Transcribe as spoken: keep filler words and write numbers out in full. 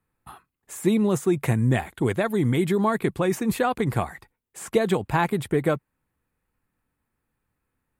Seamlessly connect with every major marketplace and shopping cart. Schedule package pickup.